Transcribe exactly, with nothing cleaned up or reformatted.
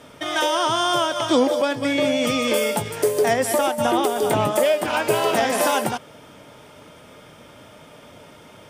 ना तू बनी ऐसा नाना ऐसा ना